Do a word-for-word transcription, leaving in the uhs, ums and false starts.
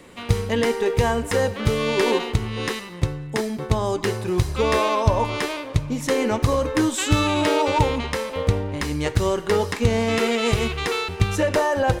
e le tue calze blu, un po' di trucco, il seno ancor più su, e mi accorgo che sei bella